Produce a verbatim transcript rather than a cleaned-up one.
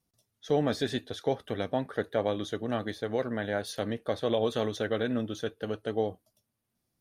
Soomes esitas kohtule pankrotiavalduse kunagise vormeli ässa Mika Salo osalusega lennundusettevõtte Go.